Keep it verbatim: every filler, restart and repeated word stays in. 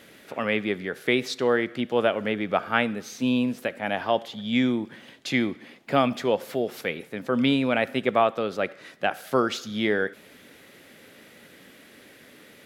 or maybe of your faith story, people that were maybe behind the scenes that kind of helped you to come to a full faith. And for me, when I think about those, like that first year,